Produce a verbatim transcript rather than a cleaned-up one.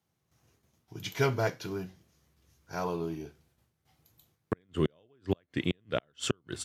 Would you come back to him? Hallelujah. Friends, we always like to end our service